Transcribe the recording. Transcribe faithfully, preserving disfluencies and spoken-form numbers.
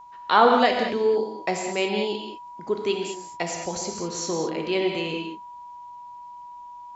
I would like to do as many good things as possible. So at the end of the day,